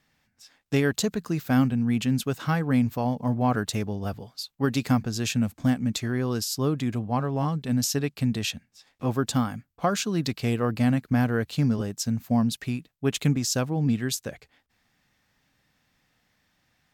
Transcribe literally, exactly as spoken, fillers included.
They are typically found in regions with high rainfall or water table levels, where decomposition of plant material is slow due to waterlogged and acidic conditions. Over time, partially decayed organic matter accumulates and forms peat, which can be several meters thick.